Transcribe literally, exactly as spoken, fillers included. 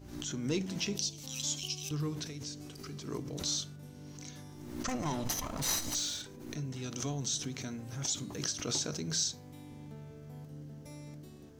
To make the jigs, switch to rotate to print the robots. Run on fast. In the advanced we can have some extra settings.